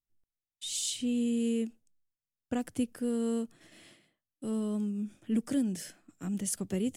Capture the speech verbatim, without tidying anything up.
și practic lucrând am descoperit